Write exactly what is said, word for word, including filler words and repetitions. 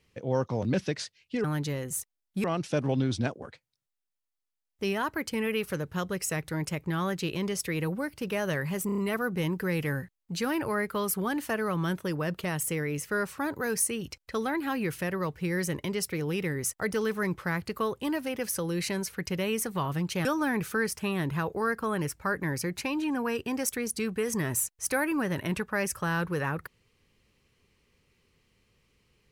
Oracle and Mythics here challenges here on Federal News Network. The opportunity for the public sector and technology industry to work together has never been greater. Join Oracle's One Federal Monthly webcast series for a front row seat to learn how your federal peers and industry leaders are delivering practical, innovative solutions for today's evolving challenges. You'll learn firsthand how Oracle and its partners are changing the way industries do business, starting with an enterprise cloud without